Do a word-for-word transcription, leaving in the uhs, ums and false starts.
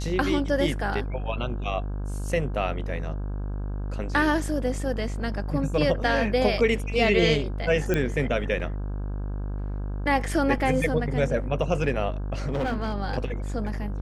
あ、本当です ジーピーティー ってか？要はなんかセンターみたいな感じ。ああ、そうです、そうです。なんかコンそのピューターで国立いやじるみにたいな。対するセンターみたいな。なんかそんえ、な感じ、全然そんなごめんなさい。感じ。的外れな、あの、まあまあまあ、例えが。そんな感じ。